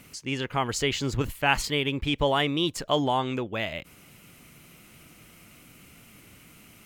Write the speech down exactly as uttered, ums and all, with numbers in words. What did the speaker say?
So these are conversations with fascinating people I meet along the way.